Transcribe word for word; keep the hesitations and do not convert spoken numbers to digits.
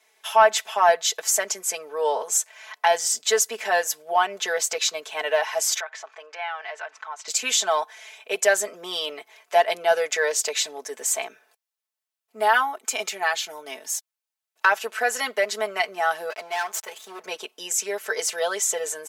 hodgepodge of sentencing rules as just because one jurisdiction in Canada has struck something down as unconstitutional, it doesn't mean that another jurisdiction will do the same. Now to international news. After President Benjamin Netanyahu announced that he would make it easier for Israeli citizens